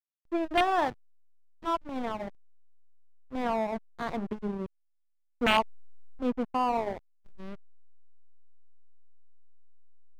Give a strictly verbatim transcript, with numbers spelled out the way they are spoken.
คือก็ชอบแนวแนว อาร์ แอนด์ บี ร็อกมิวสิคัล